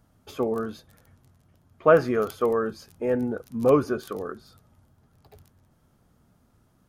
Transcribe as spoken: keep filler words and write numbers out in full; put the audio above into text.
Plesiosaurs, plesiosaurs, and mosasaurs.